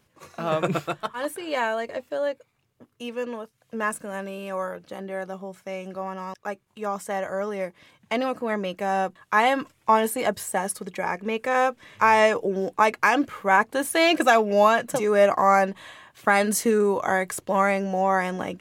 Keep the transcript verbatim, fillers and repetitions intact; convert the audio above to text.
Um, Honestly, yeah. Like, I feel like even with masculinity or gender, the whole thing going on, like y'all said earlier, anyone can wear makeup. I am honestly obsessed with drag makeup. I, like, I'm practicing because I want to do it on friends who are exploring more and, like,